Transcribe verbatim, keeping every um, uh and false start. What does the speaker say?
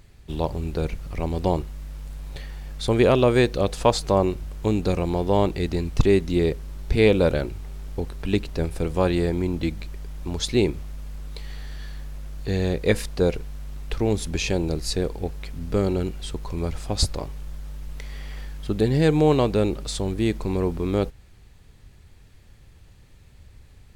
under Ramadan. Som vi alla vet att fastan under Ramadan är den tredje pelaren och plikten för varje myndig muslim efter trons bekännelse och bönen så kommer fastan. Så den här månaden som vi kommer att bemöta